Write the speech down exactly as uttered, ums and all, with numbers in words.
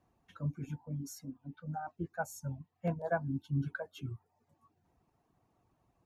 campos de conhecimento na aplicação é meramente indicativo.